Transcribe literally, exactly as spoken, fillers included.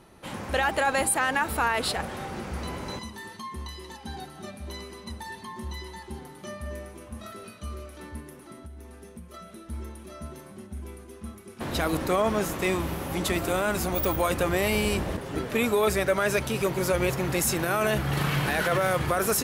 para atravessar na faixa. Thiago Thomas, tenho vinte e oito anos, sou motoboy também. Muito perigoso, ainda mais aqui que é um cruzamento que não tem sinal, né? Aí acaba vários acidentes.